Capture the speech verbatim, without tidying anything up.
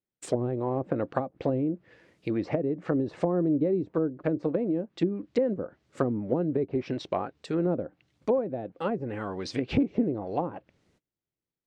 Flying off in a prop plane, he was headed from his farm in Gettysburg, Pennsylvania, to Denver, from one vacation spot to another. Boy, that Eisenhower was vacationing a lot.